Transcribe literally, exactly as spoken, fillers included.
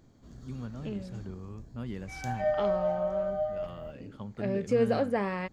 Nhưng mà nói vậy sao được, nói vậy là sai. Ờ, Rồi, không tính ừ, điểm chưa rõ ha. ràng.